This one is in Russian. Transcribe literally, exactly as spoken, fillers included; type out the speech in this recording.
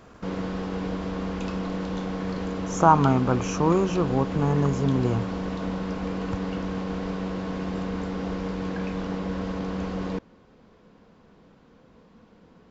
самое большое животное на земле